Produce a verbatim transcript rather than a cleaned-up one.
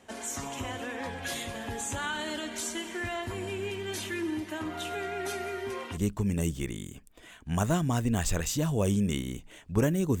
ikumi na igĩrĩ mathaa ma thinacara cia hwaĩ-inĩ mbura nĩ